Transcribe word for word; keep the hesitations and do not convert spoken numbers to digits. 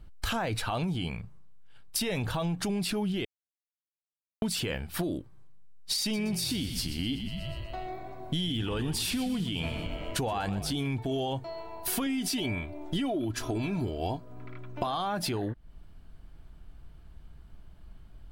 太常饮，健康中秋夜，浅腹，辛气急。一轮蚯蚓转金波，飞进又重磨，把酒